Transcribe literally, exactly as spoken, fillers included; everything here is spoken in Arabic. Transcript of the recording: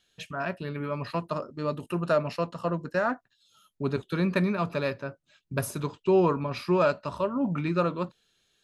معاك، لان بيبقى مشروع التخ... بيبقى الدكتور بتاع مشروع التخرج بتاعك ودكتورين تانيين او ثلاثه. بس دكتور مشروع التخرج ليه درجات